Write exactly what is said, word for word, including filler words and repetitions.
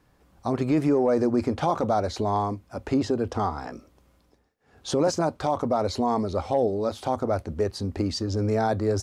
I want to give you a way that we can talk about Islam a piece at a time. So let's not talk about Islam as a whole. Let's talk about the bits and pieces and the ideas